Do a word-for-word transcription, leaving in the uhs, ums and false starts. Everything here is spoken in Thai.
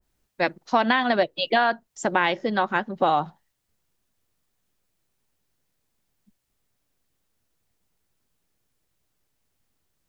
แบบพอนั่งอะไรแบบนี้ก็สบายขึ้นเนาะคะคุณปอ